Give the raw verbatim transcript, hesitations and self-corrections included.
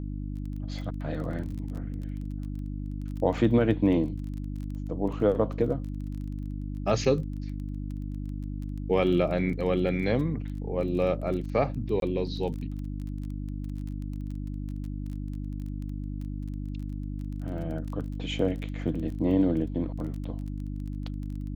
أسرع حيوان بر- هو في دماغي اتنين. طب قول خيارات كده. أسد ولا أن... ولا النمر ولا الفهد ولا الظبي؟ آه كنت شاكك في الاتنين والاتنين قلته.